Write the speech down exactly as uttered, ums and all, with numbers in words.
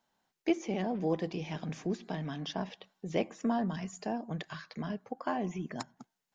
Bisher wurde die Herrenfußballmannschaft sechsmal Meister und achtmal Pokalsieger.